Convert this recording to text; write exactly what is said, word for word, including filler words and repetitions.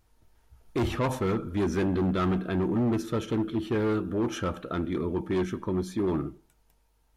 Ich hoffe, wir senden damit eine unmissverständliche Botschaft an die Europäische Kommission.